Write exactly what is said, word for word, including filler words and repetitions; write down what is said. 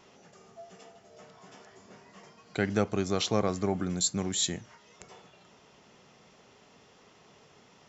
когда произошла раздробленность на руси